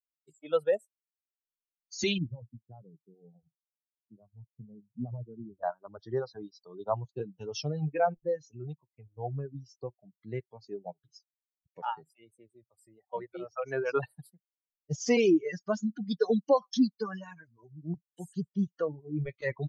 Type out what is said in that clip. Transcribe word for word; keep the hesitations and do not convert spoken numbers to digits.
¿Y sí los ves? Sí, no, sí, claro, yo, digamos que me- la mayoría, la mayoría los he visto. Digamos que de los shonen grandes, el único que no me he visto completo ha sido One Piece. Ah, Porque sí, sí, sí, pues sí, One obvias Piece razones, ¿verdad? sí, es bastante un poquito, un poquito largo, un poquitito, y me quedé con